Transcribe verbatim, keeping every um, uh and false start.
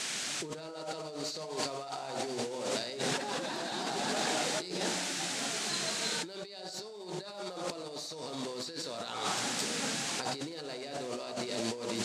udahlah kalau song kawa aju oleh Nabi Asuh sudah mempelosok ambo seseorang akhirnya lah ya dulu adi ambo di